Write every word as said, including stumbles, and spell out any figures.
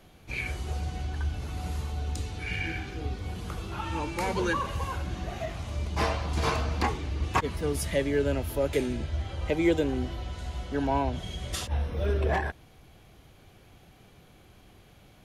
Oh, marbling. It feels heavier than a fucking, heavier than your mom.